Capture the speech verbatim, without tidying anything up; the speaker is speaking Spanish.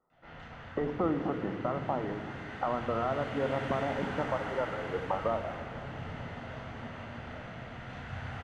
Esto hizo que Starfire abandonara la Tierra para escapar de las rebeldes malvadas.